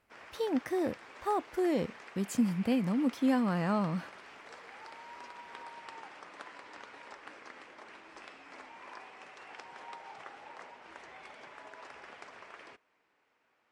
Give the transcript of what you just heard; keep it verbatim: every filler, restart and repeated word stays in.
핑크, 퍼플 외치는데 너무 귀여워요.